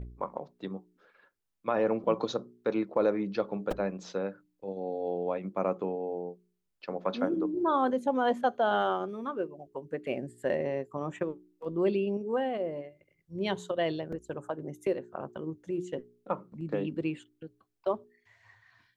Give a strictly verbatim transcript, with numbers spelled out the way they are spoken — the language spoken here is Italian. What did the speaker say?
Ma ottimo. Ma era un qualcosa per il quale avevi già competenze o hai imparato, diciamo, facendo? No, diciamo è stata, non avevo competenze, conoscevo due lingue, mia sorella invece lo fa di mestiere, fa la traduttrice Ah, di ok. libri soprattutto,